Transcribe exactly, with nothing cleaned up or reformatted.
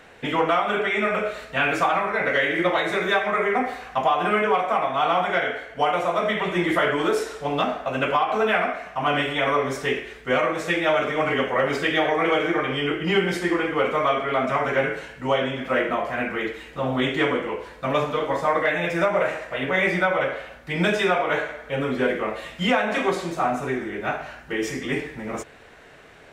എനിക്ക് ഉണ്ടാകുന്ന ഒരു പെയിൻ ഉണ്ട്, ഞാനൊരു സാധനം കൊടുക്കാം, എന്റെ കയ്യിലിരിക്കുന്ന പൈസ എടുത്ത് അങ്ങോട്ട് എടുക്കണം, അപ്പൊ അതിനുവേണ്ടി വർത്താണ്. നാലാമത്തെ കാര്യം, what does other people think if I do this? ഒന്ന്, അതിന്റെ പാർട്ട് തന്നെയാണ്. am I making another mistake? വേറൊരു മിസ്റ്റേക്ക് ഞാൻ വരുത്തിക്കൊണ്ടിരിക്കുക, കുറെ മിസ്റ്റേക്ക് ഞാൻ ഓൾറെഡി വരുത്തിയിട്ടുണ്ട്, ഇനി ഇനി ഒരു മിസ്റ്റേക്ക് കൂടെ എനിക്ക് വരുത്താൻ താല്പര്യമില്ല. അഞ്ചാമത്തെ കാര്യം, do I need it right now? Can it wait? നമുക്ക് വെയിറ്റ് ചെയ്യാൻ പറ്റുമോ? നമ്മളെ സംബന്ധിച്ച് കുറച്ചാളോട് കഴിഞ്ഞ ചെയ്താൽ പോരെ, പയ്യെ പയ്യെ ചെയ്താൽ പോരെ, പിന്നെ ചെയ്താൽ പോരെ എന്ന് വിചാരിക്കണം. ഈ അഞ്ച് ക്വസ്റ്റ്യൻസ് ആൻസർ ചെയ്ത് കഴിഞ്ഞാൽ ബേസിക്കലി നിങ്ങളുടെ